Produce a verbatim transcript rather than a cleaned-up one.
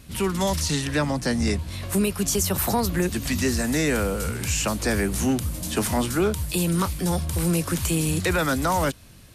Tout le monde, c'est Gilbert Montagnier. Vous m'écoutiez sur France Bleu. Depuis des années, euh, je chantais avec vous sur France Bleu. Et maintenant, vous m'écoutez... Et ben maintenant, on va...